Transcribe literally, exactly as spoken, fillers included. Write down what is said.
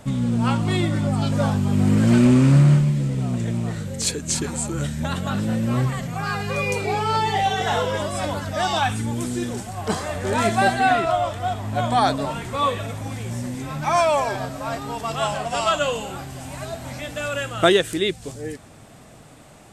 这确实。È pato. Ma chi è Filippo?